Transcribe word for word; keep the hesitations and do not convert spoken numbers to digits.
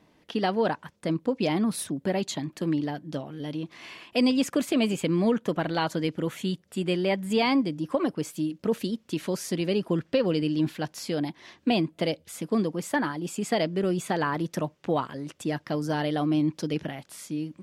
Chi lavora a tempo pieno supera i centomila dollari. E negli scorsi mesi si è molto parlato dei profitti delle aziende e di come questi profitti fossero i veri colpevoli dell'inflazione, mentre, secondo questa analisi, sarebbero i salari troppo alti a causare l'aumento dei prezzi.